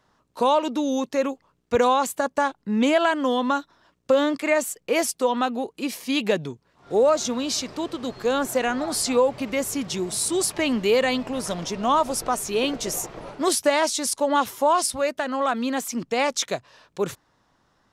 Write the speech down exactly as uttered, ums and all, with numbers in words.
colo do útero, próstata, melanoma, pâncreas, estômago e fígado. Hoje, o Instituto do Câncer anunciou que decidiu suspender a inclusão de novos pacientes nos testes com a fosfoetanolamina sintética por